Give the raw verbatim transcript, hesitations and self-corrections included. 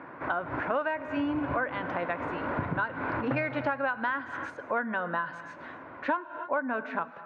of pro-vaccine or anti-vaccine. I'm not here to talk about masks or no masks, Trump or no Trump.